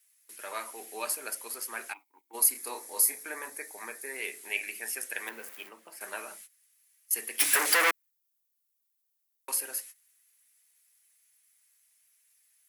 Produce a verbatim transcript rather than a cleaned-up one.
su trabajo o hace las cosas mal a propósito o simplemente comete negligencias tremendas y no pasa nada, se te quitan todo. Ser así.